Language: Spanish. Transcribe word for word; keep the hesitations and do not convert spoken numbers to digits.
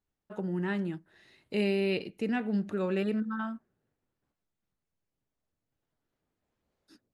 como un año. Eh, ¿tiene algún problema?